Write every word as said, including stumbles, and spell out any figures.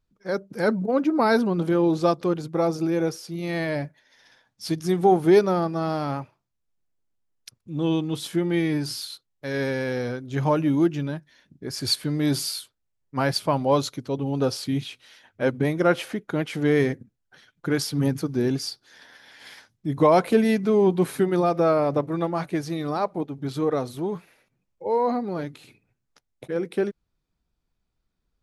É, é bom demais, mano, ver os atores brasileiros assim é, se desenvolver na, na- no- nos filmes é, de Hollywood, né? Esses filmes mais famosos que todo mundo assiste. É bem gratificante ver o crescimento deles. Igual aquele do, do filme lá da, da Bruna Marquezine lá, pô, do Besouro Azul. Porra, moleque. Aquele que ele